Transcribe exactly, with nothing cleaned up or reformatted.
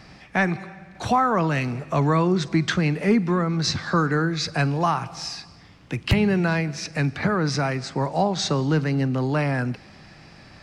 And quarreling arose between Abram's herders and Lot's. The Canaanites and Perizzites were also living in the land.